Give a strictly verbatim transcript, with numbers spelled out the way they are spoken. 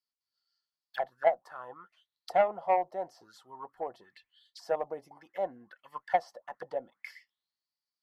At that time, town hall dances were reported, celebrating the end of a pest epidemic.